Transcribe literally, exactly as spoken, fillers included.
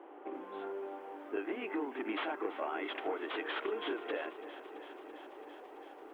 The vehicle to be sacrificed for this exclusive test